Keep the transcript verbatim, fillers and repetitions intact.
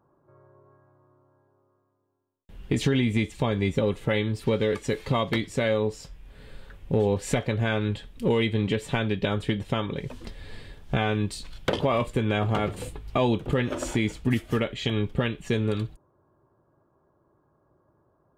It's really easy to find these old frames, whether it's at car boot sales or second-hand, or even just handed down through the family. And quite often they'll have old prints, these reproduction prints in them.